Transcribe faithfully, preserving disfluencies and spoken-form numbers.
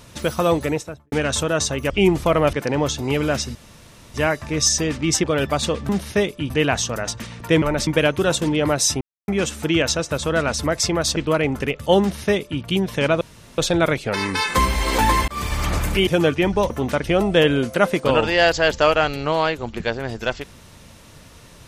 Despejado, aunque en estas primeras horas hay que informar que tenemos nieblas ya que se disipan con el paso once y de las horas. Las temperaturas un día más sin cambios, frías a estas horas, las máximas se situarán entre once y quince grados en la región. Y del tiempo, puntuación del tráfico. Buenos días, a esta hora no hay complicaciones de tráfico.